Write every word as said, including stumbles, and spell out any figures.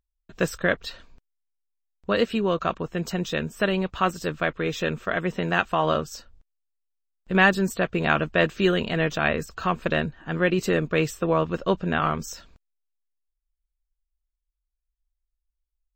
The script. What if you woke up with intention, setting a positive vibration for everything that follows? Imagine stepping out of bed feeling energized, confident, and ready to embrace the world with open arms.